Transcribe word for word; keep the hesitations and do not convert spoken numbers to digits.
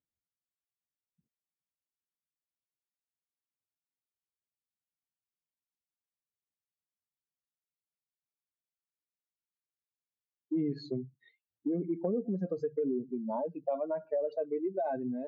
Isso. E, eu- e quando eu comecei a torcer pelo United, tava naquela estabilidade, né?